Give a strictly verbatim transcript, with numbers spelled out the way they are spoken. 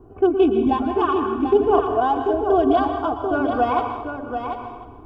คือสิ่งวิญญาณนะคะที่บอกว่าเจ้าตัวเนี้ยออกตัวแรดตัวแรด